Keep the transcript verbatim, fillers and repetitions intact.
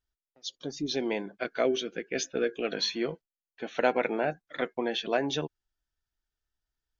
És precisament a causa d'aquesta declaració que fra Bernat reconeix l'àngel com a sant.